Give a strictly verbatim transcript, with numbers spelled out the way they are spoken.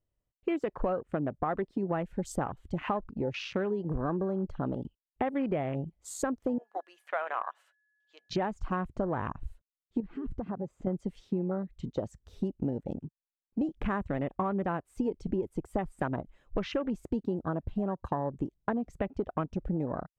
Here's a quote from the barbecue wife herself to help your surely grumbling tummy. Every day, something will be thrown off. You just have to laugh. You have to have a sense of humor to just keep moving. Meet Catherine at On the Dot See It to Be It Success Summit, where she'll be speaking on a panel called The Unexpected Entrepreneur,